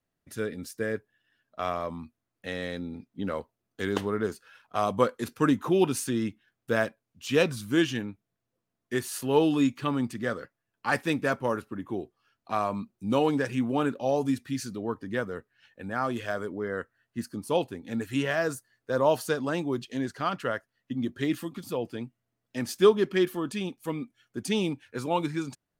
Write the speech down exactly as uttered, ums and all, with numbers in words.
instead. Um, and, you know, it is what it is. Uh, but it's pretty cool to see that Jed's vision is slowly coming together. I think that part is pretty cool. Um, knowing that he wanted all these pieces to work together, and now you have it where he's consulting. And if he has that offset language in his contract, he can get paid for consulting and still get paid for a team from the team as long as he doesn't